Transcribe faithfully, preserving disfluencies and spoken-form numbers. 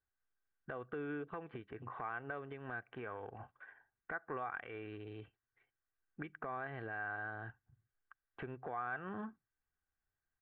Đầu tư không chỉ chứng khoán đâu, nhưng mà kiểu các loại Bitcoin hay là chứng khoán